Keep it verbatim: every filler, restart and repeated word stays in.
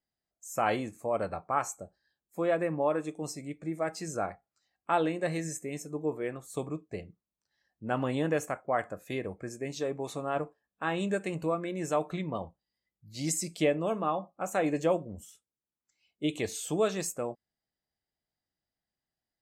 Sair fora da pasta foi a demora de conseguir privatizar, além da resistência do governo sobre o tema. Na manhã desta quarta-feira, o presidente Jair Bolsonaro ainda tentou amenizar o climão. Disse que é normal a saída de alguns e que sua gestão